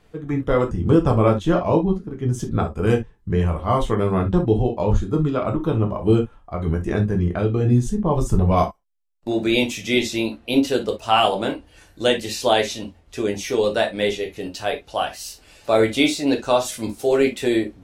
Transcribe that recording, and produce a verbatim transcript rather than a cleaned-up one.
බින් පැවතීම තම රාජ්‍ය අවබෝධ කරගෙන සිටින අතර මේ හරහා ශ්‍රවණවන්ට බොහෝ ඖෂධ මිල අඩු කරන බව අගමැති ඇන්තනි ඇල්බනීසි පවසනවා. We'll be introducing into the Parliament legislation to ensure that measure can take place. By reducing the cost from forty-two